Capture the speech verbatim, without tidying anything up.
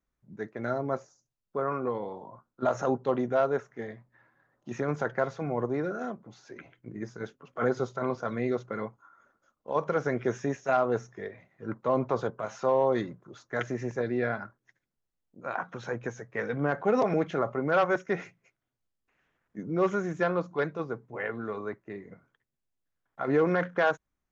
de que nada más fueron lo, las autoridades que quisieron sacar su mordida, pues sí, dices, pues para eso están los amigos, pero otras en que sí sabes que el tonto se pasó y pues casi sí sería, ah, pues hay que se quede. Me acuerdo mucho la primera vez que, no sé si sean los cuentos de pueblo, de que había una casa